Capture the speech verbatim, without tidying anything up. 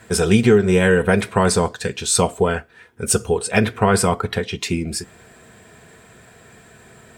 is a leader in the area of enterprise architecture software and supports enterprise architecture teams